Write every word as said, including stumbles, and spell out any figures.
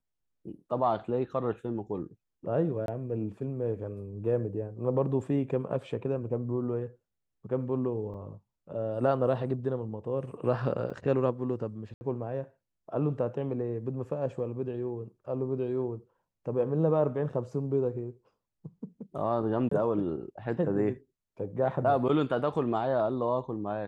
طبعا هتلاقيه كرر الفيلم كله. ايوه يا عم، الفيلم كان جامد يعني. انا برضو في كام قفشه كده لما كان بيقول له ايه، لما كان بيقول له آه آه، لا انا رايح اجيب دينا من المطار، راح خاله راح بيقول له طب مش هتاكل معايا؟ قال له انت هتعمل ايه، بيض مفقش ولا بيض عيون؟ قال له بيض عيون. طب اعمل لنا بقى اربعين خمسين بيضه كده. اه ده جامد قوي الحته الحته دي دي. كانت لا جحده. بقول له انت هتاكل معايا، قال له اه اكل معاك.